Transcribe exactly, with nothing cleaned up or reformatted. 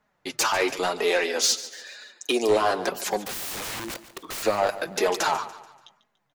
tight land areas inland from the delta.